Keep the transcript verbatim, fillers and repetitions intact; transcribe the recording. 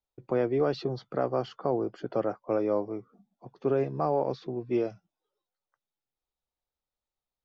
Pojawiła się sprawa szkoły przy torach kolejowych, o której mało osób wie